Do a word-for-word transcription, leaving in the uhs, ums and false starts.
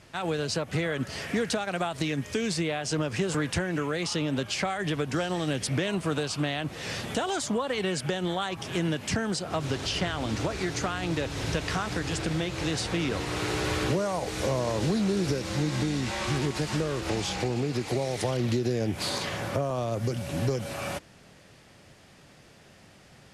With us up here, and you're talking about the enthusiasm of his return to racing and the charge of adrenaline it's been for this man. Tell us what it has been like in the terms of the challenge, what you're trying to, to conquer just to make this field. Well, uh, we knew that we'd be, it would take miracles for me to qualify and get in, uh, but but